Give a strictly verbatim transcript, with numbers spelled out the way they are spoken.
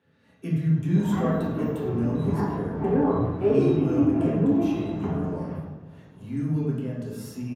If you do start to get to know his character, he will begin to change your life. You will begin to see